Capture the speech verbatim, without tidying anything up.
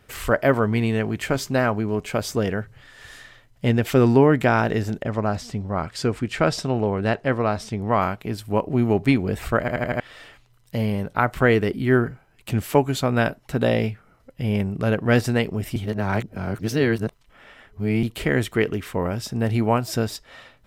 forever, meaning that we trust now, we will trust later. And that for the Lord God is an everlasting rock. So if we trust in the Lord, that everlasting rock is what we will be with forever. And I pray that you can focus on that today and let it resonate with you tonight, because uh, there's that He cares greatly for us, and that He wants us